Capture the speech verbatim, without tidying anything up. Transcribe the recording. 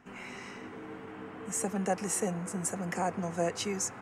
The seven deadly sins and seven cardinal virtues.